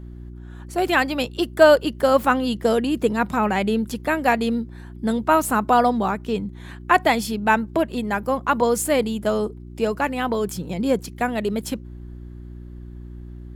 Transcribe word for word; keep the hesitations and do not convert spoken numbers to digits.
所以听姐妹，一哥一哥放一哥，你一定要泡来啉，一工甲啉两包三包拢无要紧。啊，但是万不因若讲啊无说你都着甲领无钱，你着一工甲啉要七。